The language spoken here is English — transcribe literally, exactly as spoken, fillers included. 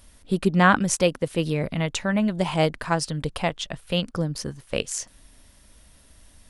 He could not mistake the figure, and a turning of the head caused him to catch a faint glimpse of the face.